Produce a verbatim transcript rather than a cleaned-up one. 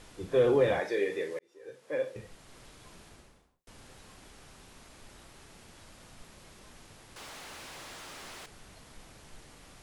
你对未来就有点危险了。